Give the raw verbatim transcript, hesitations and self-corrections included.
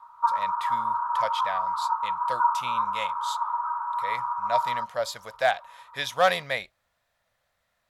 and two touchdowns in thirteen games. Okay, nothing impressive with that. His running mate,